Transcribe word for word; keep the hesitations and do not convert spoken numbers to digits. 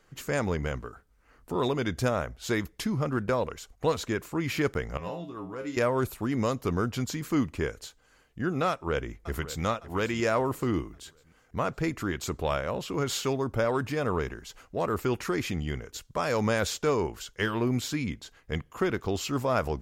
Which family member? For a limited time, save two hundred dollars, plus get free shipping on all their Ready Hour three-month emergency food kits. You're not ready if it's not Ready Hour Foods. My Patriot Supply also has solar power generators, water filtration units, biomass stoves, heirloom seeds, and critical survival